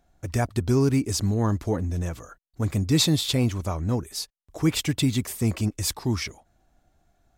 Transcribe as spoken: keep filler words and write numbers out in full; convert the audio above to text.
Adaptability is more important than ever. When conditions change without notice, quick strategic thinking is crucial.